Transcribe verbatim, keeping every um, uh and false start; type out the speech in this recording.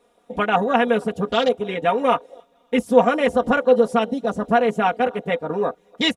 पड़ा हुआ है, मैं उसे छुटाने के लिए जाऊंगा। इस सुहाने सफर को जो शादी का सफर है इसे आकर के तय करूंगा।